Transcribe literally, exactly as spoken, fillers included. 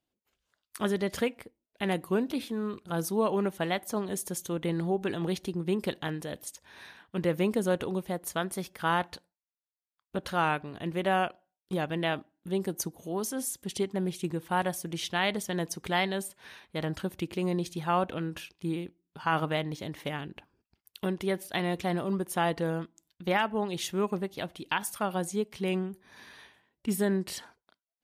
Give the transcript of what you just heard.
Also der Trick einer gründlichen Rasur ohne Verletzung ist, dass du den Hobel im richtigen Winkel ansetzt. Und der Winkel sollte ungefähr zwanzig Grad betragen. Entweder, ja, wenn der Winkel zu groß ist, besteht nämlich die Gefahr, dass du dich schneidest. Wenn er zu klein ist, ja, dann trifft die Klinge nicht die Haut und die Haare werden nicht entfernt. Und jetzt eine kleine unbezahlte Werbung. Ich schwöre wirklich auf die Astra Rasierklingen. Die sind